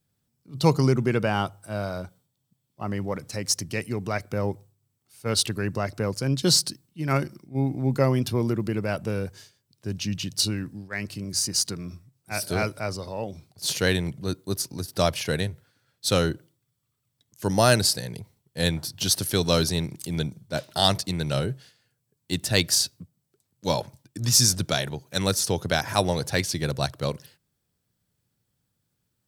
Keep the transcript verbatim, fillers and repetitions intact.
We'll talk a little bit about, uh, I mean, what it takes to get your black belt, first degree black belts, and just, you know, we'll, we'll go into a little bit about the the jiu-jitsu ranking system as, as, as a whole. Straight in, let, let's let's dive straight in. So, from my understanding, and just to fill those in in the that aren't in the know, it takes, well, this is debatable, and let's talk about how long it takes to get a black belt.